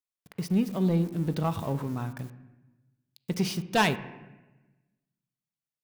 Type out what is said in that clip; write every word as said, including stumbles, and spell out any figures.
is niet alleen een bedrag overmaken. Het is je tijd.